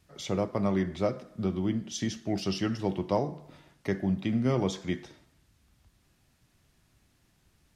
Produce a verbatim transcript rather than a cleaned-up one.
Serà penalitzat deduint sis pulsacions del total que continga l'escrit.